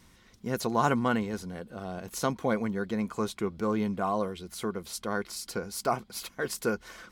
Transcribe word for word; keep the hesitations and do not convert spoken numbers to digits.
Yeah, it's a lot of money, isn't it? Uh, at some point when you're getting close to a billion dollars, it sort of starts to stop, starts to